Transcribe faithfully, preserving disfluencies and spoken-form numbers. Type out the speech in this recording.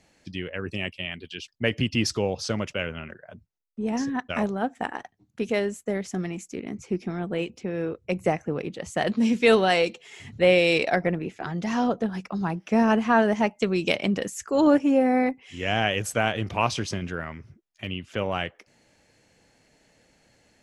to do everything I can to just make P T school so much better than undergrad. Yeah, so, I love that, because there are so many students who can relate to exactly what you just said. They feel like they are going to be found out. They're like, oh my God, how the heck did we get into school here? Yeah, it's that imposter syndrome. And you feel like,